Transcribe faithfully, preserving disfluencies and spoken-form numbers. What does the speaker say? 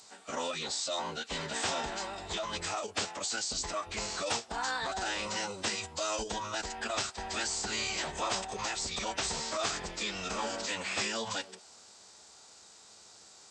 Rådgivande info. Jannik houdt het proces strak in koop. Martijn en Dave bouwen met kracht. Wesley en Wout commercie op zijn pracht. In rood en geel met